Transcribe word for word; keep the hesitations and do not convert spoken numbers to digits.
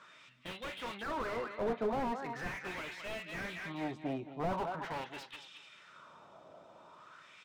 And what you'll notice, or what you'll notice, exactly what I said, now you can use the level control of this